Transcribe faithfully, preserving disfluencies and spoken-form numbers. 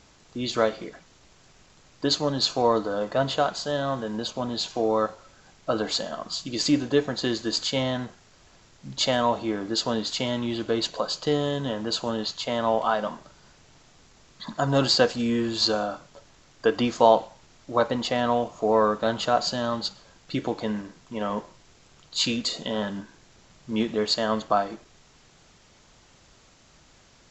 these right here. This one is for the gunshot sound, and this one is for other sounds. You can see the difference is this Chan channel here. This one is Chan user base plus ten, and this one is channel item. I've noticed if you use uh, the default weapon channel for gunshot sounds, people can, you know, cheat and mute their sounds by